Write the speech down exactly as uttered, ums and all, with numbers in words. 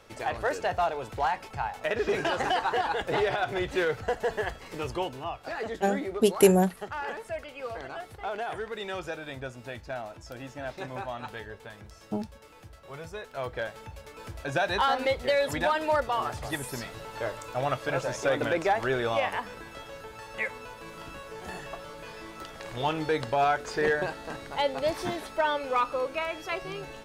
At first I thought it was black Kyle. Editing doesn't... Yeah, me too. It does golden luck. Yeah, I just drew you with black. Uh, so did you open those things? Oh no. Everybody knows editing doesn't take talent, so he's gonna have to move on to bigger things. What is it? Okay. Is that it? Um, it, there's one done? more box. Give it to me. Okay. I want to finish okay. this segment. The big guy? It's really long. Yeah. Here. One big box here. And this is from Rocco Gags, I think.